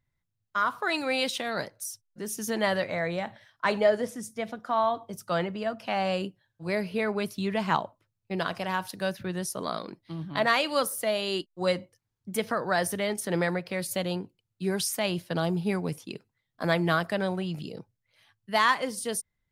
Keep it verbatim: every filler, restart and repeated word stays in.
Offering reassurance. This is another area. I know this is difficult. It's going to be okay. We're here with you to help. You're not going to have to go through this alone. Mm-hmm. And I will say with different residents in a memory care setting, you're safe and I'm here with you and I'm not going to leave you. That is just